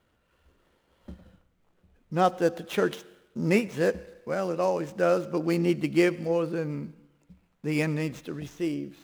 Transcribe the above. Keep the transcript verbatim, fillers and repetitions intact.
Not that the church needs it. Well, it always does, but we need to give more than the end needs to receive.